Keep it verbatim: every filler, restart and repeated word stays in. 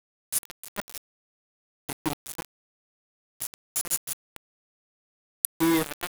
Et